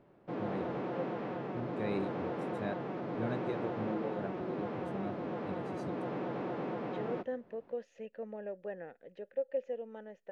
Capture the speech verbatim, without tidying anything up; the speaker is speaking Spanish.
Muy bien. Increíble. O sea, yo no entiendo cómo logran las personas en ese sitio. Yo tampoco sé cómo lo, bueno, yo creo que el ser humano está